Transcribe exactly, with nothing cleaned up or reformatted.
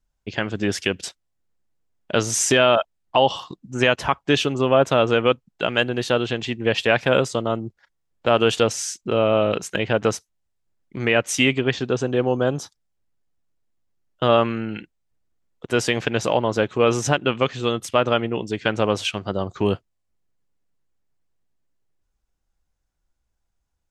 die Kämpfe, die es gibt. Also es ist ja auch sehr taktisch und so weiter. Also er wird am Ende nicht dadurch entschieden, wer stärker ist, sondern dadurch, dass äh, Snake halt das mehr zielgerichtet ist in dem Moment. Ähm, deswegen finde ich es auch noch sehr cool. Also es ist halt eine, wirklich so eine zwei drei Minuten Sequenz, aber es ist schon verdammt cool.